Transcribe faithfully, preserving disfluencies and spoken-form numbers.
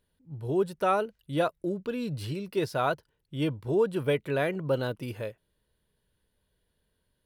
भोजताल या ऊपरी झील के साथ, ये भोज वेटलैंड बनाती है।